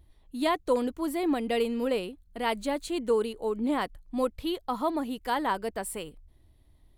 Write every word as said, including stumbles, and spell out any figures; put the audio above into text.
या तोंडपुजे मंडळींमुळे राज्याची दोरी ओढण्यात मोठी अहमहिका लागत असे.